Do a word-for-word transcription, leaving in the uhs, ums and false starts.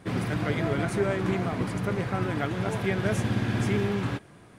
que están trayendo de la ciudad de Lima o se están dejando en algunas tiendas sin